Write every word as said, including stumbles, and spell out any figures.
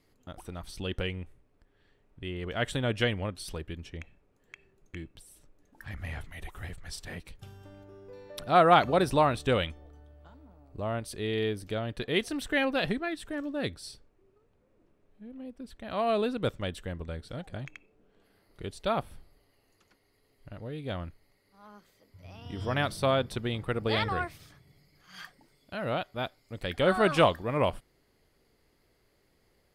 That's enough sleeping. There we... Actually, no, Jane wanted to sleep, didn't she? Oops. I may have made a grave mistake. Alright, what is Lawrence doing? Lawrence is going to eat some scrambled eggs. Who made scrambled eggs? Who made the scrambled... Oh, Elizabeth made scrambled eggs. Okay. Good stuff. Alright, where are you going? You've run outside to be incredibly angry. Alright, that... Okay, go for a jog. Run it off.